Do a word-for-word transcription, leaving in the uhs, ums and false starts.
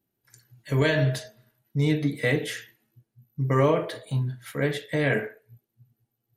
A vent near the edge brought in fresh air.